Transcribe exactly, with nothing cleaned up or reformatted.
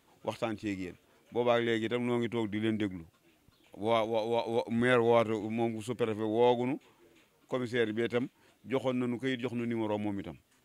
waxtaan ci yéen boobaak léegi itam noo ngi toog di leen déglu waa wa maire woote moom sous-préfet woogunu commissaire bi itam joxoon nañu kayit jox nu numéro moom itam